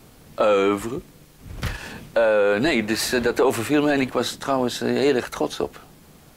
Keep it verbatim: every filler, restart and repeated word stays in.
Oeuvre. Uh, nee, dus uh, dat overviel me en ik was trouwens uh, heel erg trots op.